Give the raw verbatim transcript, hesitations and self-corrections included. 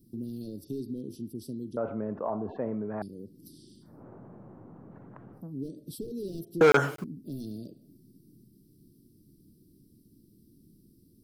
denial of his motion for summary judgment on the same matter. Shortly after uh,